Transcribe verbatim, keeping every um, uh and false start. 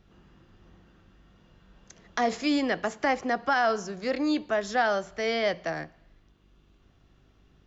афина поставь на паузу верни пожалуйста это